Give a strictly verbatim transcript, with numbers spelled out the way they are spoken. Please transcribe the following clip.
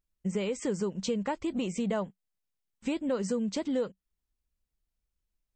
dễ sử dụng trên các thiết bị di động. Viết nội dung chất lượng.